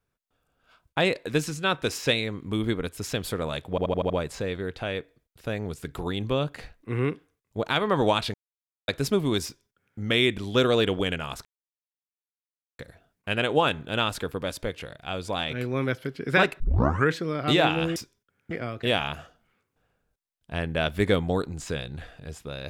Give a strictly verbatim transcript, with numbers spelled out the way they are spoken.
I this is not the same movie, but it's the same sort of like white savior type thing. Was the Green Book? Mm-hmm. Well, I remember watching like this movie was made literally to win an Oscar, and then it won an Oscar for Best Picture. I was like, I won Best Picture. Is that like Ursula? Yeah, oh, okay. Yeah. And uh, Viggo Mortensen is the